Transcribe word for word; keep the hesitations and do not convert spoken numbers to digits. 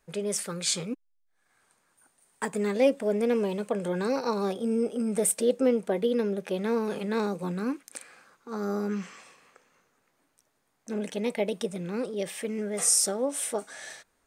continuous function. அதனால இப்போ வந்து நம்ம என்ன பண்றோம்னா இந்த ஸ்டேட்மென்ட் படி நமக்கு என்ன என்ன ஆகும்னா நமக்கு என்ன கிடைக்குதுன்னா f inverse of